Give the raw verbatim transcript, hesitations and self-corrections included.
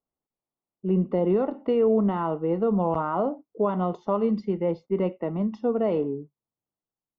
L'interior té un albedo molt alt quan el sol incideix directament sobre ell.